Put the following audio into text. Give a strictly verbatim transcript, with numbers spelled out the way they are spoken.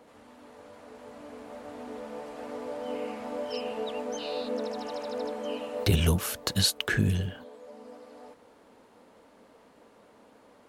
Die Luft ist kühl.